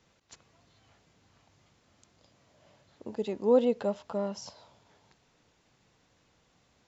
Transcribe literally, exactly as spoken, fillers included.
григорий кавказ